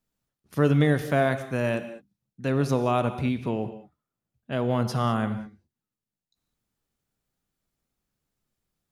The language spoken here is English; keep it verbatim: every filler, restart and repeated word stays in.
for the mere fact that there was a lot of people at one time